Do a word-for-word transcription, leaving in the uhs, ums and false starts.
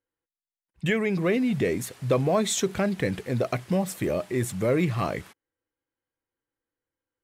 During rainy days, the moisture content in the atmosphere is very high.